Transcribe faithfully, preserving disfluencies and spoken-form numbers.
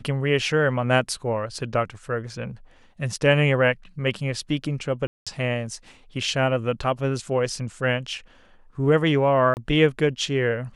"I can reassure him on that score," said Doctor Ferguson, and standing erect, making a speaking trumpet in his hands, he shouted at the top of his voice in French, "Whoever you are, be of good cheer.